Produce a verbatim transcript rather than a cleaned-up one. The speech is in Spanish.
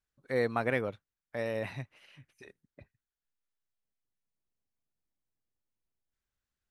Eh, McGregor. Eh, sí.